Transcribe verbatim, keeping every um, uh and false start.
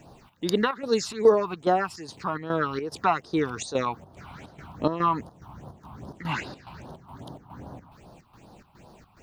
You can definitely see where all the gas is primarily. It's back here, so... Um...